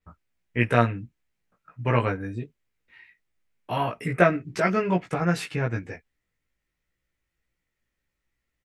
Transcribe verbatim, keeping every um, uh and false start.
일단 뭐라고 해야 되지? 어, 일단 작은 것부터 하나씩 해야 된대.